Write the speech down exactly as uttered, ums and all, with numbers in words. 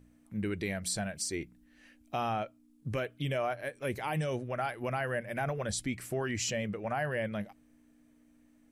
into a damn Senate seat. Uh, but, you know, I, like I know when I when I ran, and I don't want to speak for you, Shane, but when I ran, like